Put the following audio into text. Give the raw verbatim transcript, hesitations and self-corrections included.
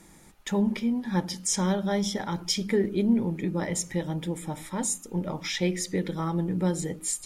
Tonkin hat zahlreiche Artikel in und über Esperanto verfasst und auch Shakespeare-Dramen übersetzt.